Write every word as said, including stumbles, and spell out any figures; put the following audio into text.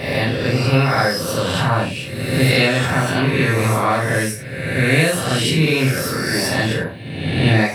and working hard so hard. The Unbeatable Waters is a cheating center.